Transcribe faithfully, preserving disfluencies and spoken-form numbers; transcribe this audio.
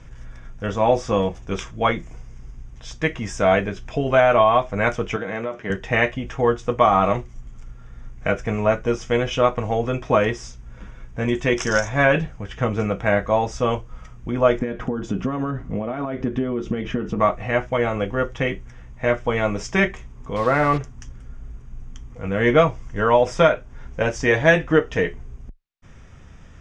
there's also this white sticky side. Just pull that off, and that's what you're going to end up here, tacky towards the bottom. That's going to let this finish up and hold in place. Then you take your head, which comes in the pack also. We like that towards the drummer, and what I like to do is make sure it's about halfway on the grip tape, halfway on the stick, go around, and there you go. You're all set. That's the head grip tape.